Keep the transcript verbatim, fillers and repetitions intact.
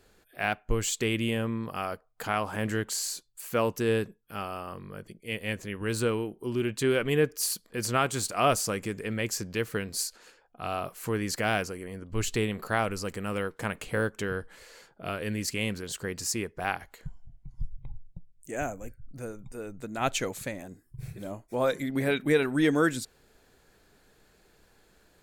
at Busch Stadium. Uh, Kyle Hendricks felt it. Um, I think Anthony Rizzo alluded to it. I mean, it's it's not just us. Like it, it makes a difference uh, for these guys. Like I mean, the Busch Stadium crowd is like another kind of character uh, in these games, and it's great to see it back. Yeah, like the the the Nacho fan, you know. Well, we had we had a reemergence.